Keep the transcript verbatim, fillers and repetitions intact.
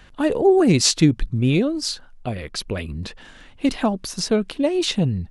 "I always stoop at meals," I explained. "It helps the circulation."